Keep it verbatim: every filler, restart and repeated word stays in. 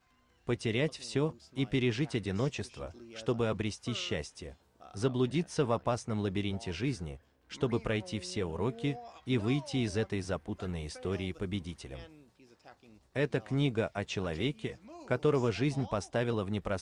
Потерять все и пережить одиночество, чтобы обрести счастье. Заблудиться в опасном лабиринте жизни, чтобы пройти все уроки и выйти из этой запутанной истории победителем. Это книга о человеке, которого жизнь поставила в непростую